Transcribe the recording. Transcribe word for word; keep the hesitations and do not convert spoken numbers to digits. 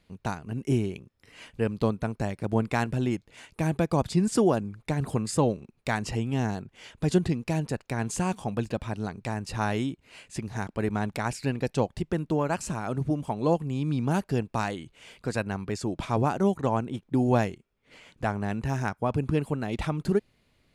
ต่างๆนั่นเองเริ่มต้นตั้งแต่กระบวนการผลิตการประกอบชิ้นส่วนการขนส่งการใช้งานไปจนถึงการจัดการซากของผลิตภัณฑ์หลังการใช้ซึ่งหากปริมาณก๊าซเรือนกระจกที่เป็นตัวรักษาอุณหภูมิของโลกนี้มีมากเกินไปก็จะนำไปสู่ภาวะโลกร้อนอีกด้วยดังนั้นถ้าหากว่าเพื่อนๆคนไหนทำธุรกิจ